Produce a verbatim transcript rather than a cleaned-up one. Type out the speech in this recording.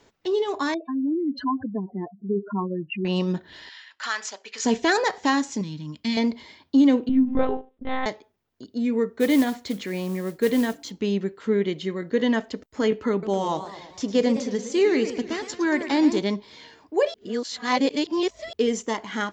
And you know, I, I wanted to talk about that blue collar dream concept because I found that fascinating. And, you know, you wrote that you were good enough to dream, you were good enough to be recruited, you were good enough to play pro ball to get into the series, but that's where it ended. And what do you feel is that happen?